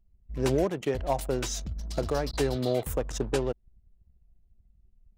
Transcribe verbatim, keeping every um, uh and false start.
The Waterjet offers a great deal more flexibility.